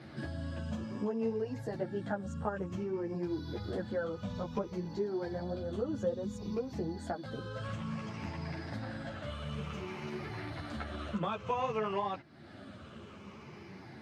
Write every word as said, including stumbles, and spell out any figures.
when you lease it, it becomes part of you, and you, if you're, of what you do, and then when you lose it, it's losing something. My father-in-law